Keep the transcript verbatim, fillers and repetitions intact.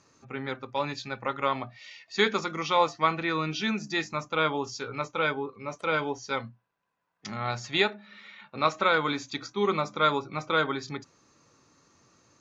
например, дополнительная программа. Все это загружалось в Unreal Engine, здесь настраивался, настраивал, настраивался э, свет, настраивались текстуры, настраивались, настраивались материалы.